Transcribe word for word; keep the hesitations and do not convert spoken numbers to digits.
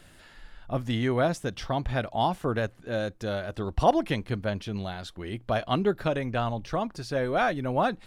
of the U S that Trump had offered at at, uh, at the Republican convention last week by undercutting Donald Trump to say, well, you know what?